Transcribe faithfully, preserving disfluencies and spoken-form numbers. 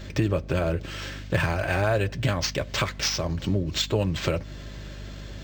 Att det här, det här är ett ganska tacksamt motstånd för att